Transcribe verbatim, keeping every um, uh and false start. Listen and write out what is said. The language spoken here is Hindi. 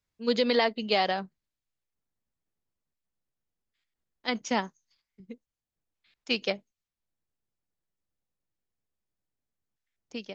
मुझे मिला के ग्यारह। अच्छा। ठीक है। ठीक है।